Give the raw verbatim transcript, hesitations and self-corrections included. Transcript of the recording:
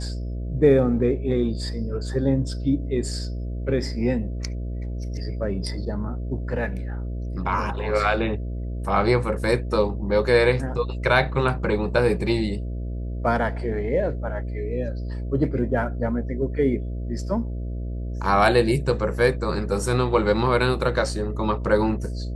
de donde el señor Zelensky es presidente. Ese país se llama Ucrania. Vale, vale. Fabio, perfecto. Veo que eres Ah, todo un crack con las preguntas de trivia. Para que veas, para que veas. Oye, pero ya, ya me tengo que ir. ¿Listo? Ah, vale, listo, perfecto. Entonces nos volvemos a ver en otra ocasión con más preguntas.